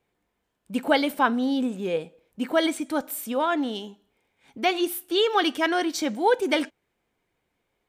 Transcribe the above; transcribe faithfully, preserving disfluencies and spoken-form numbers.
di quelle famiglie, di quelle situazioni, degli stimoli che hanno ricevuti, del